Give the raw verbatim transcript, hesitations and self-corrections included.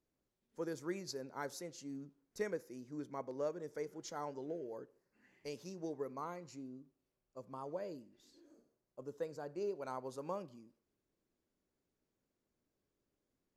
For this reason, I've sent you Timothy, who is my beloved and faithful child in the Lord, and he will remind you of my ways, of the things I did when I was among you.